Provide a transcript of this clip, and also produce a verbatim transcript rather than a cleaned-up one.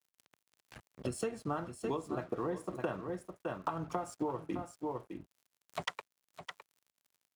The salesman was like the rest of them, rest of them, untrustworthy. untrustworthy.